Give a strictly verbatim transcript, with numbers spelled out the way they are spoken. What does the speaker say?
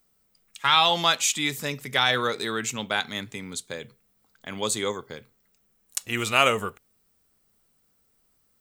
How much do you think the guy who wrote the original Batman theme was paid? And was he overpaid? He was not overpaid.